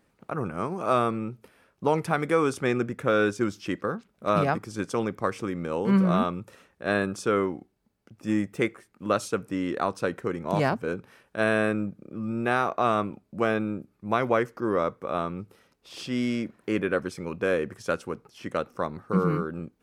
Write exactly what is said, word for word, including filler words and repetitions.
I don't know. Um, long time ago, it was mainly because it was cheaper, uh, yeah. because it's only partially milled. Mm-hmm. Um, and so you take less of the outside coating off yeah. of it. And now, um, when my wife grew up, um, she ate it every single day because that's what she got from her mm-hmm.